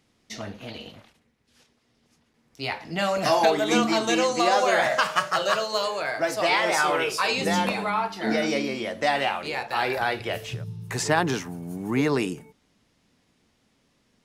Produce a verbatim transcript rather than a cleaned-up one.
to an innie. Yeah, no, no, oh, a little, the, a little the, the lower, a little lower. Right, so that Audi. I used that, to be Roger. Yeah, yeah, yeah, yeah, that Audi. Yeah, that I, I get you. Cassandra's really